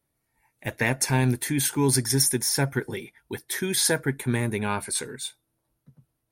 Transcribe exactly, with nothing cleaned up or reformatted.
At that time the two schools existed separately, with two separate commanding officers.